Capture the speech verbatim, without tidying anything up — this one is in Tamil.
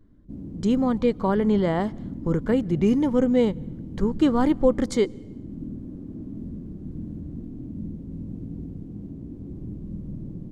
டிமாண்டே காலனில ஒரு கை திடீர்னு வருமே, தூக்கி வாரி போட்டுருச்சு.